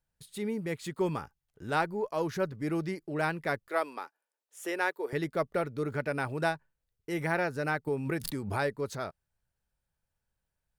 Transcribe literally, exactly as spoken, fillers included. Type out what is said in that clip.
पश्चिमी मेक्सिकोमा लागुऔषध विरोधी उडानका क्रममा सेनाको हेलिकप्टर दुर्घटना हुँदा एघार जनाको मृत्यु भएको छ।